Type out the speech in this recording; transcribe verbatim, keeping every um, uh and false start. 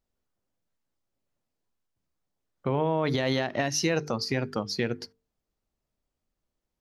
Oh, ya, ya, es cierto, cierto, cierto.